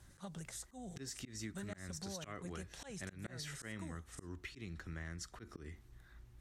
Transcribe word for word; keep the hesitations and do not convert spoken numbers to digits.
public school. This gives you commands to start with and a nice framework for repeating commands quickly.